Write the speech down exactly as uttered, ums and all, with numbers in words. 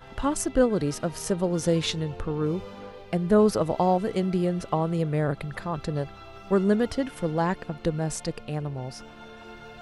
Possibilities of civilization in Peru, and those of all the Indians on the American continent, were limited for lack of domestic animals.